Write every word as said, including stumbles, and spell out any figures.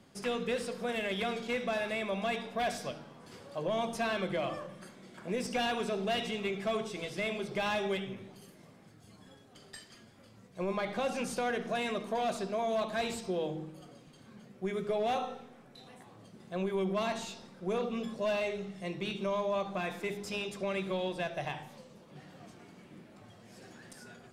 Still disciplining a young kid by the name of Mike Pressler a long time ago. And this guy was a legend in coaching. His name was Guy Whitten. And when my cousin started playing lacrosse at Norwalk High School, we would go up and we would watch Wilton play and beat Norwalk by fifteen, twenty goals at the half.